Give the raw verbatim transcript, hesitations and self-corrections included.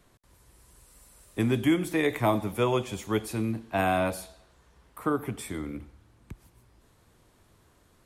In the Domesday account, the village is written as Kirkatune.